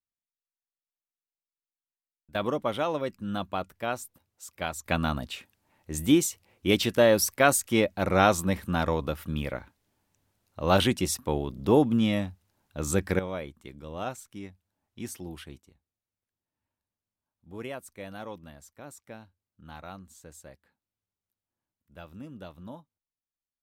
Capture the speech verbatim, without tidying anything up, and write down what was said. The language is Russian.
Добро пожаловать на подкаст «Сказка на ночь». Здесь я читаю сказки разных народов мира. Ложитесь поудобнее, закрывайте глазки и слушайте. Бурятская народная сказка «Наран-сесек». Давным-давно